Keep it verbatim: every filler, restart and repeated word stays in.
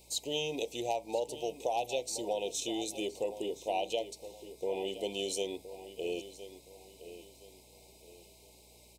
screen if you have multiple projects, you want to choose the appropriate project. The one we've been using is